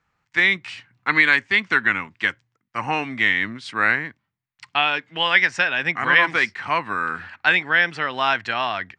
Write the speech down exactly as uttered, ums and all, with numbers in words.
think. I mean, I think they're gonna get the home games, right? Uh, well, like I said, I think I Rams, don't know if they cover. I think Rams are a live dog,